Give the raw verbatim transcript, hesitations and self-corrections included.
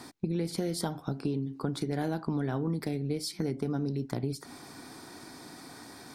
Iglesia de San Joaquín, considerada como la única iglesia de tema militarista.